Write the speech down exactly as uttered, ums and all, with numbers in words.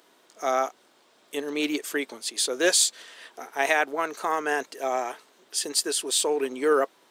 uh, intermediate frequency. So this, uh, I had one comment, uh, since this was sold in Europe,